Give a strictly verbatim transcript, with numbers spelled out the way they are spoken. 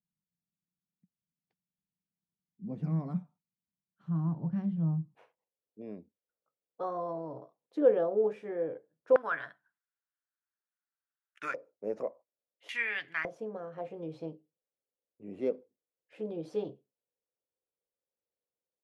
我想好了。好，我开始喽。嗯，哦，这个人物是中国人，对，没错，是男性吗？还是女性？女性，是女性。